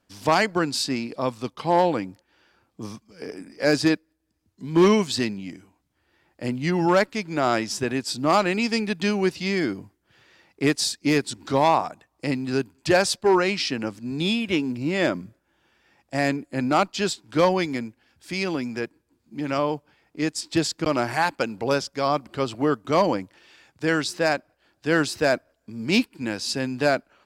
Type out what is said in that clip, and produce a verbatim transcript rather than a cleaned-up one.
vibrancy of the calling as it moves in you, and you recognize that it's not anything to do with you, it's, it's God, and the desperation of needing Him, and, and not just going and feeling that, you know, it's just going to happen, bless God, because we're going. There's that, there's that meekness and that